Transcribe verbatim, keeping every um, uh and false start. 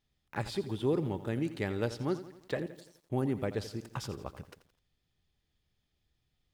اسہ گزور مقٲمی کینلس منٛز چنہٕ ہونہِ بجس سۭتۍ اصل وقت۔